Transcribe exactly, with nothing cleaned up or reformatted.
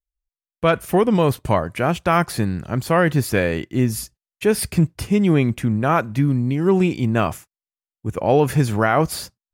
But for the most part, Josh Doctson, I'm sorry to say, is just continuing to not do nearly enough with all of his routes